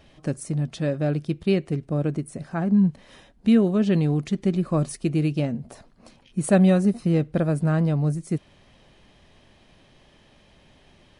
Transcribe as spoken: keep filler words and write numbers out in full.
Otac, inače veliki prijatelj porodice Haydn, bio uvaženi učitelj i horski dirigent. I sam Jozif je prva znanja o muzici